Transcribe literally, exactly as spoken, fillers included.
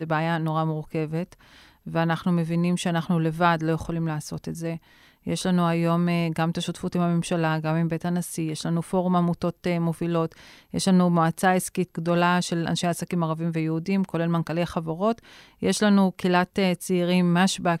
זו בעיה נורא מורכבת, ואנחנו מבינים שאנחנו לבד לא יכולים לעשות את זה. יש לנו היום גם את השותפות עם הממשלה, גם עם בית הנשיא, יש לנו פורום עמותות מובילות, יש לנו מועצה עסקית גדולה של אנשי עסקים ערבים ויהודים, כולל מנכ"לי חברות, יש לנו קהילת צעירים משבק